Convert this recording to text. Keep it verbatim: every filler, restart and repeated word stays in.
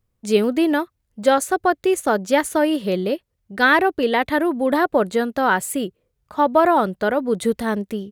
ଯେଉଁଦିନ ଯଶପତି ଶଯ୍ୟାଶୟୀ ହେଲେ, ଗାଁର ପିଲାଠାରୁ ବୁଢ଼ା ପର୍ଯ୍ୟନ୍ତ ଆସି, ଖବର ଅନ୍ତର ବୁଝୁଥାନ୍ତି ।